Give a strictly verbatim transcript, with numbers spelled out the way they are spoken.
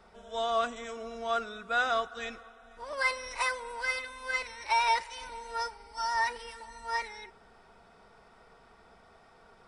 الظاهر والباطن هو الأول والآخر والظاهر والباطن